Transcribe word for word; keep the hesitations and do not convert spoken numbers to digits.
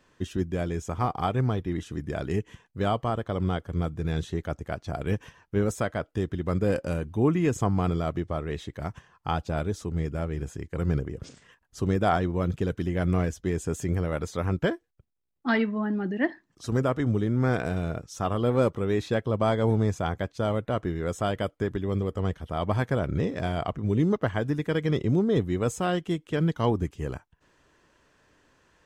විශ්වවිද්‍යාලයේ සහ ආර් එම් අයි ටී විශ්වවිද්‍යාලයේ ව්‍යාපාර කළමනාකරණ අධ්‍යයනංශයේ කතිකාචාර්ය ව්‍යවසායකත්වයේ පිළිබඳ ගෝලීය සම්මානලාභී පර්යේෂිකා ආචාර්ය සුමේදා වීරසේකර මෙනවිය. සුමේදා අයුබෝවන් කියලා පිළිගන්නවා එස් බී එස් සිංහල වැඩසටහනට. අයුබෝවන් මధుර. සුමේදා අපි මුලින්ම සරලව ප්‍රවේශයක් ලබා ගමු මේ සාකච්ඡාවට. අපි ව්‍යවසායකත්වයේ පිළිබඳව තමයි කතා බහ කරන්නේ. අපි මුලින්ම පැහැදිලි කරගෙන ඉමු මේ ව්‍යවසායකයෙක් කියන්නේ කවුද කියලා.